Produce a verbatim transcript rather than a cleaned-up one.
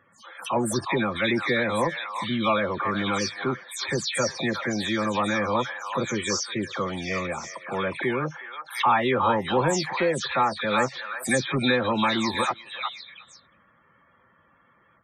Augustina Velikého, bývalého kriminalistu, předčasně penzionovaného, protože si to nějak polepil, a jeho bohemské přátele, nesudného malíře